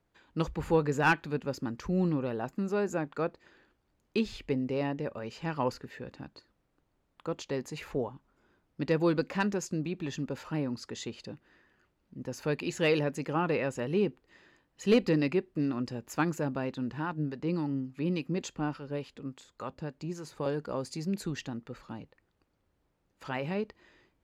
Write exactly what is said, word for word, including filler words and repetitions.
Noch bevor gesagt wird, was man tun oder lassen soll, sagt Gott: Ich bin der, der euch herausgeführt hat. Gott stellt sich vor, mit der wohl bekanntesten biblischen Befreiungsgeschichte. Das Volk Israel hat sie gerade erst erlebt. Es lebte in Ägypten unter Zwangsarbeit und harten Bedingungen, wenig Mitspracherecht, und Gott hat dieses Volk aus diesem Zustand befreit. Freiheit